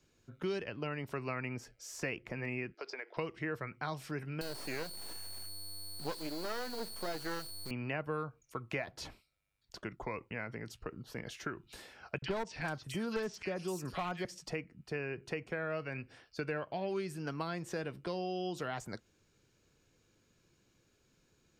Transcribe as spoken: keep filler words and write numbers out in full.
good at learning for learning's sake. And then he puts in a quote here from Alfred Mercier. What we learn with pleasure, we never forget. It's a good quote. Yeah, I think it's I think it's true. Adults have to-do lists, schedules, and projects to take to take care of, and so they're always in the mindset of goals or asking the